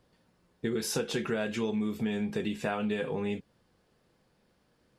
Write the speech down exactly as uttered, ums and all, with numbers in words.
It was such a gradual movement that he found it only